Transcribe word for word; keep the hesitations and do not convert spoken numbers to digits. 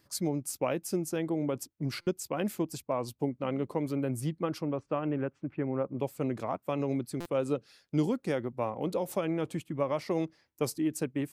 Maximum zwei Zinssenkungen bei im Schnitt zweiundvierzig Basispunkten angekommen sind, dann sieht man schon, was da in den letzten vier Monaten doch für eine Gratwanderung bzw. eine Rückkehr war. Und auch vor allem natürlich die Überraschung, dass die E Z B